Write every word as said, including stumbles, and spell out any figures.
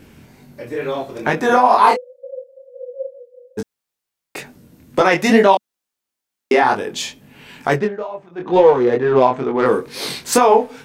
I did it all for the I did it all. I. But I did it all for the adage. I did it all for the glory. I did it all for the whatever. So.